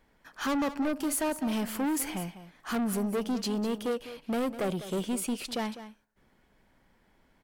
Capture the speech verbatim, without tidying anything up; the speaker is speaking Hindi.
हम अपनों के साथ महफूज हैं, हम जिंदगी जीने के नए तरीके ही सीख जाएं।